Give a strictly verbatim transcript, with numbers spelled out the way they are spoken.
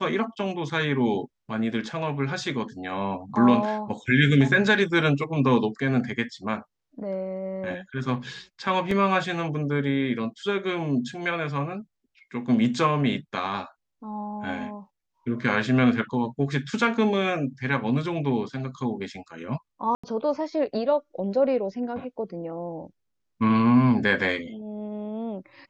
일억 정도 사이로 많이들 창업을 하시거든요. 물론 어, 뭐 권리금이 센 자리들은 조금 더 높게는 되겠지만, 네, 네. 그래서 창업 희망하시는 분들이 이런 투자금 측면에서는 조금 이점이 있다. 네. 어, 이렇게 아시면 될 것 같고, 혹시 투자금은 대략 어느 정도 생각하고 계신가요? 아, 저도 사실 일억 언저리로 생각했거든요. 음, 네네. 음,